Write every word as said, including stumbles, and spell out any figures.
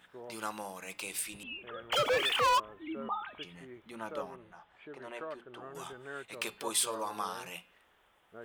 di un amore che è finito, di una donna che non è più tua e che puoi solo amare